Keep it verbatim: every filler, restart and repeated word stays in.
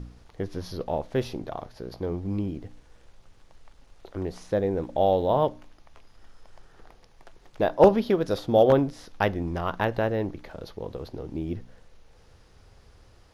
because this is all fishing docks, so there's no need. I'm just setting them all up. Now over here with the small ones, I did not add that in because, well, there was no need.